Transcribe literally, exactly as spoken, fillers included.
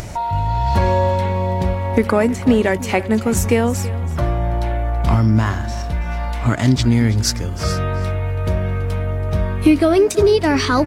You're going to need our technical skills, our math, our engineering skills. You're going to need our help